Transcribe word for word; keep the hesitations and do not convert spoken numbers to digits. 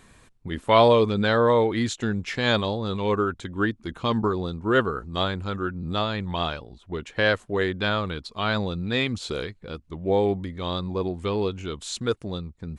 We follow the narrow eastern channel in order to greet the Cumberland River, nine hundred nine miles, which halfway down its island namesake at the woe-begone little village of Smithland, Kentucky.